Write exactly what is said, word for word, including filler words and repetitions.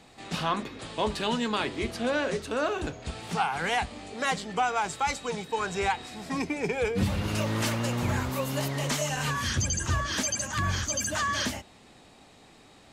Pump? I'm telling you, mate, it's her, it's her. Far out. Imagine Bobo's face when he finds out.